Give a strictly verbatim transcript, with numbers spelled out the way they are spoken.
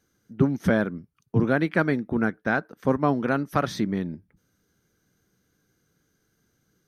d'un ferm, orgànicament connectat, forma un gran farciment.